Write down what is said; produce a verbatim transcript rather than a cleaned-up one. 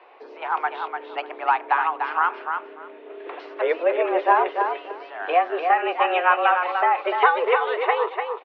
See how much, how much they can be like Donald Trump? Are you believing this out? He hasn't said anything you're not allowed to say. He's telling people the truth.